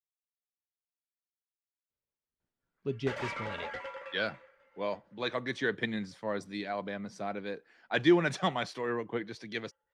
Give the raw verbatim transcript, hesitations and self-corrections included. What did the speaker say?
legit this millennium. Yeah. Well, Blake, I'll get your opinions as far as the Alabama side of it. I do want to tell my story real quick just to give us